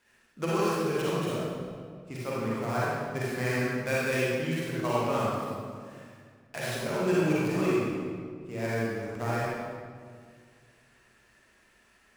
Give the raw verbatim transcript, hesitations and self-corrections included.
The voice of the Chonta, he suddenly cried, this man that they used to call Ram. As to go, then would tell you, he added with pride.